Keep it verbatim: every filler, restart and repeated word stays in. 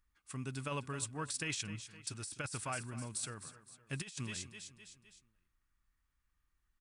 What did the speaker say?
from the developer's workstation to the specified remote server. Additionally,